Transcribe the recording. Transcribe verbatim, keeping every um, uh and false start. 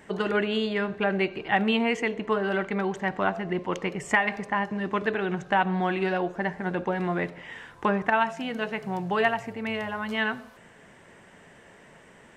Dolorillo, en plan de que a mí es el tipo de dolor que me gusta después de hacer deporte, que sabes que estás haciendo deporte pero que no estás molido de agujetas, que no te puedes mover. Pues estaba así, entonces como voy a las siete y media de la mañana,